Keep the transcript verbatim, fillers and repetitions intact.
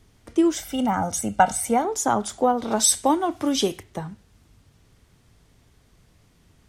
Objectius finals i parcials als quals respon el projecte.